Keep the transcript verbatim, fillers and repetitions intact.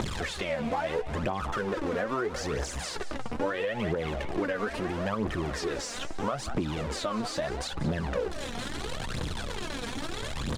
or stand by it, the doctrine that whatever exists, or at any rate, whatever can be known to exist, must be in some sense mental.